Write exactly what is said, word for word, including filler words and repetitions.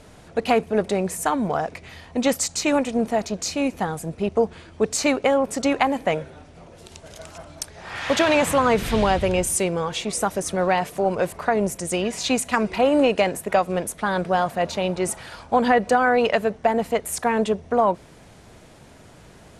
were capable of doing some work, and just two hundred thirty-two thousand people were too ill to do anything. Well, joining us live from Worthing is Sue Marsh, who suffers from a rare form of Crohn's disease. She's campaigning against the government's planned welfare changes on her Diary of a Benefit Scrounger blog.